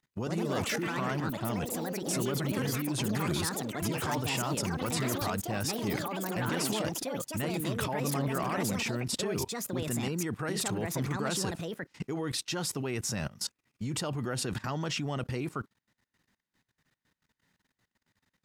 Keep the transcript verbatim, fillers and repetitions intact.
Whether you like true crime or comedy, celebrity interviews or news, you call the shots on What's in Your Podcast queue. And guess what? Now you can call them on your auto insurance too with the Name Your Price tool from Progressive. It works just the way it sounds. You tell Progressive how much you want to pay for